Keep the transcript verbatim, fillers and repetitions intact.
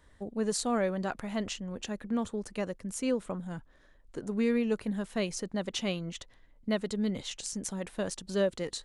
with a sorrow and apprehension which I could not altogether conceal from her, that the weary look in her face had never changed, never diminished since I had first observed it.